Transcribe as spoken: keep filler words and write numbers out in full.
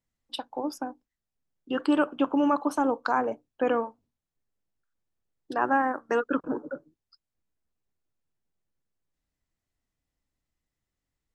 muchas cosas. Yo quiero, yo como más cosas locales, pero nada del otro mundo.